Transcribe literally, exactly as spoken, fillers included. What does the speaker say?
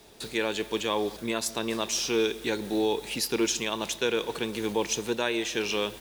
W takiej razie podziału miasta nie na trzy, jak było historycznie, a na cztery okręgi wyborcze. Wydaje się, że